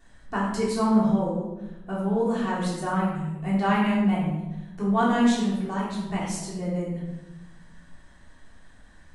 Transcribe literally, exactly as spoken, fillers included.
But it's on the whole, of all the houses I know, and I know many, the one I should have liked best to live in.